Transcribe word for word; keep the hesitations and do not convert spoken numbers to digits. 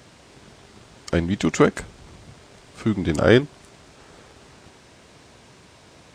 einen Videotrack, fügen den ein